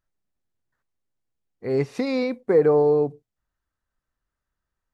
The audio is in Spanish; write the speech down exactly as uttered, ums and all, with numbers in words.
Eh, sí, pero